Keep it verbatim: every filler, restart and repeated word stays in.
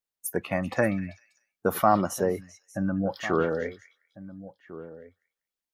the canteen, the pharmacy, and the mortuary. And the mortuary.